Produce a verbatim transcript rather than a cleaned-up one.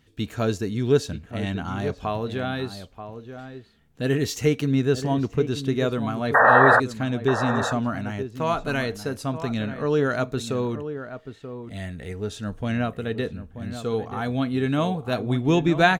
because that you listen. Because and, you I listen. and I apologize that it has taken me this long to put this together. My life always gets kind of busy in the summer, and I had thought that I had said something in an earlier episode, and a listener pointed out that I didn't. And so I want you to know that we will be back